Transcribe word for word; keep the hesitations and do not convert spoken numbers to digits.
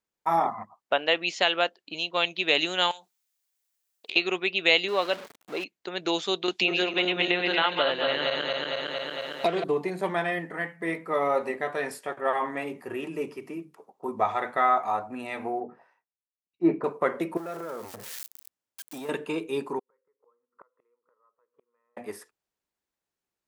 हाँ पंद्रह बीस साल बाद इन्हीं कॉइन की वैल्यू ना हो, एक रुपए की वैल्यू अगर भाई तुम्हें दो सौ दो तीन सौ रुपए नहीं मिले तो नाम बदल जाए। अरे दो तीन सौ मैंने इंटरनेट पे एक देखा था, इंस्टाग्राम में एक रील देखी थी, कोई बाहर का आदमी है, वो एक पर्टिकुलर ईयर के एक रुपए के कॉइन का क्लेम कर रहा था कि मैं इस